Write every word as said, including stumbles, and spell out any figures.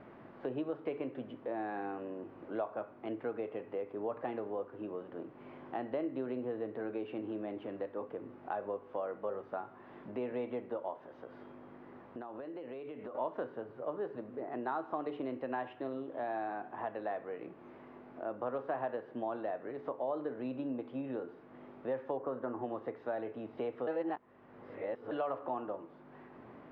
So he was taken to um, lock up, interrogated there, what kind of work he was doing. And then during his interrogation he mentioned that, okay, I work for Bharosa. They raided the offices. Now when they raided the offices, obviously, and Naz Foundation International uh, had a library. Uh, Bharosa had a small library, so all the reading materials were focused on homosexuality, safer, a lot of condoms.